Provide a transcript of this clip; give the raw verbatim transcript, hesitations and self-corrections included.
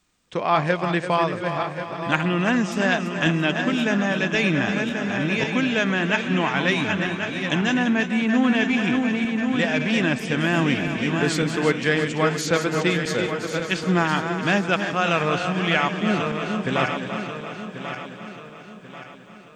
To our Heavenly Father, نحن ننسى أن كلنا لدينا وكل ما نحن عليه أننا مدينون به لأبينا السماوي. Listen to what James one seventeen says. اسمع ماذا قال الرسول يعقوب في الأرض.